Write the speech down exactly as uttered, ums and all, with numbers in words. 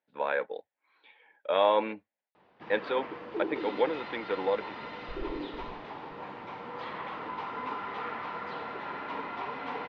viable. Um, and so I think one of the things that a lot of people